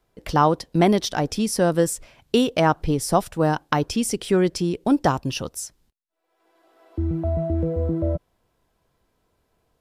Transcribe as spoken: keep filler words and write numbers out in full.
Cloud, Managed I T Service, E R P-Software, I T-Security und Datenschutz.